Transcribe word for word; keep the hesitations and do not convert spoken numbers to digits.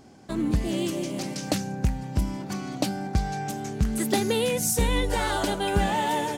I'm here. Just let me send out a mirage.